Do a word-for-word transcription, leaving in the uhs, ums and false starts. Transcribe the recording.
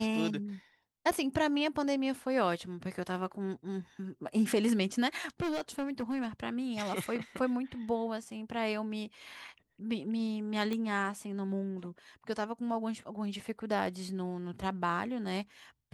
tudo. Assim, pra mim a pandemia foi ótima, porque eu tava com, um- um- infelizmente, né? Pros outros foi muito ruim, mas pra mim ela foi, foi muito boa, assim, pra eu me, me, me, me alinhar, assim, no mundo. Porque eu tava com algumas, algumas dificuldades no, no trabalho, né?